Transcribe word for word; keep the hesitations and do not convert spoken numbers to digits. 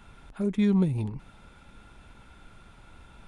How do you mean?